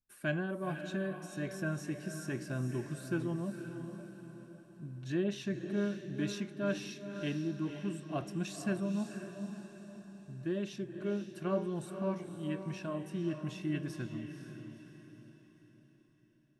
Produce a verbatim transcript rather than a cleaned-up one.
Fenerbahçe seksen sekiz seksen dokuz sezonu. C şıkkı Beşiktaş elli dokuz altmış sezonu. D şıkkı Trabzonspor yetmiş altı yetmiş yedi sezonu.